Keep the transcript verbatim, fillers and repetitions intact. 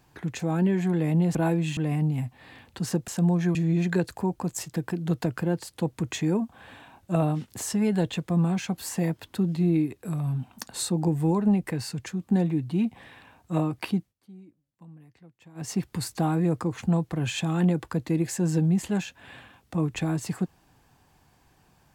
Vključevanje v življenje, pravi življenje. To se samo živiš ga tako, kot si tak, do takrat to počel. Uh, seveda, če pa imaš ob sebi tudi uh, sogovornike, sočutne ljudi, uh, ki ti, bom rekla, včasih postavijo kakšno vprašanje, ob katerih se zamisliš, pa včasih